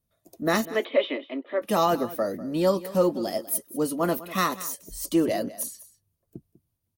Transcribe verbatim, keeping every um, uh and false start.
Mathematician and cryptographer Neil Koblitz was one of Katz's students.